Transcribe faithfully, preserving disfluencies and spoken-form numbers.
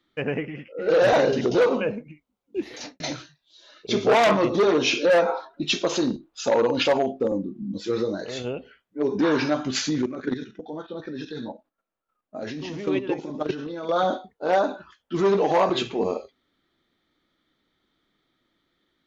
É, entendeu? Tipo, ah, meu Deus, é. E tipo assim, Sauron está voltando no Senhor dos Anéis. Uhum. Meu Deus, não é possível, não acredito. Pô, como é que tu não acredita, irmão? A gente tu enfrentou o fantasminha lá, é. Tu viu ele no Hobbit, porra.